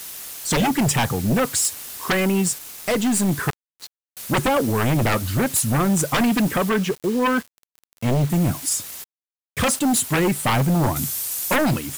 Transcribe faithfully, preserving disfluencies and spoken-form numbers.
so you can tackle nooks, crannies, edges, and curves without worrying about drips, runs, uneven coverage, or anything else. Custom Spray five in one, only